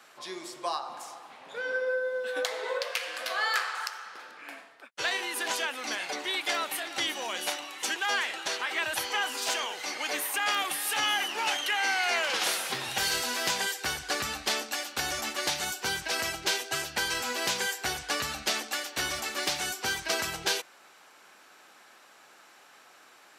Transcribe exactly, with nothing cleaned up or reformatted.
Juice box. Ladies and gentlemen, B-girls and B-boys, tonight I got a special show with the Southside Rockers!